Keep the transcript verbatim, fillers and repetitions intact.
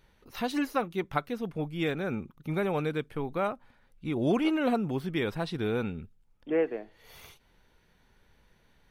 사실상 이렇게 밖에서 보기에는 김관영 원내대표가 이 올인을 한 모습이에요, 사실은. 네네.